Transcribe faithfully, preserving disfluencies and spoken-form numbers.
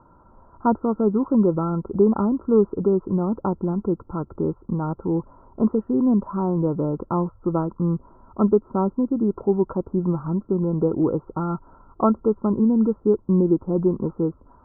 hat vor Versuchen gewarnt, den Einfluss des Nordatlantikpaktes NATO in verschiedenen Teilen der Welt auszuweiten und bezeichnete die provokativen Handlungen der U S A und des von ihnen geführten Militärbündnisses